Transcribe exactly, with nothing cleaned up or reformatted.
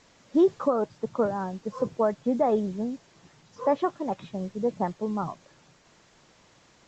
He quotes the Quran to support Judaism's special connection to the Temple Mount.